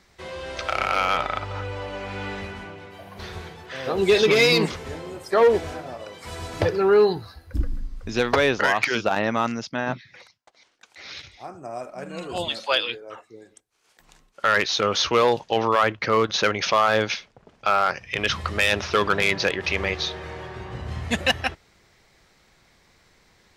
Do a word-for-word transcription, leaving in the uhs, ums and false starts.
Ah. Come get in the game. Let's go. Get in the room. Is everybody as lost as I am on this map? I'm not. I know this only slightly. Alright, so Swill, override code seventy-five. Uh, initial command, throw grenades at your teammates.